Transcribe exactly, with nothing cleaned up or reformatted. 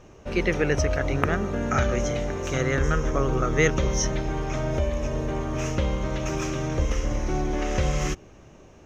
কেটে ফেলেছে cutting man, আর ওই যে ক্যারিয়ার ম্যান ফলগুলো বের করছে।